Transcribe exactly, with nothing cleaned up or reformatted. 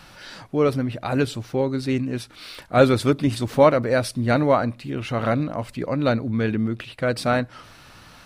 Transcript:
wo das nämlich alles so vorgesehen ist. Also es wird nicht sofort ab ersten Januar ein tierischer Run auf die Online-Ummeldemöglichkeit sein.